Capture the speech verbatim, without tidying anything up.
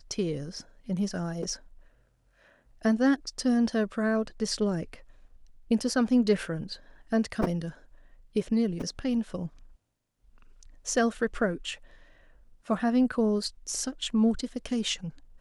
tears in his eyes. And that turned her proud dislike into something different and kinder, if nearly as painful. Self-reproach for having caused such mortification